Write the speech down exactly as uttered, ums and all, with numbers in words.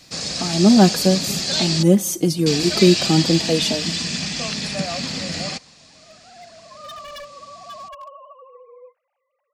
I'm Alexis, and this is your weekly contemplation.